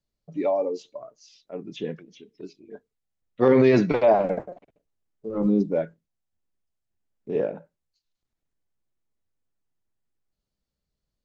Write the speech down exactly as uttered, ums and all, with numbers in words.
the auto spots out of the championship this year. Burnley is back. Burnley is back. Yeah.